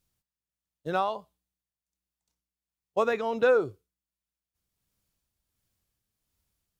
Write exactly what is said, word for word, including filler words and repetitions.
You know? What are they going to do?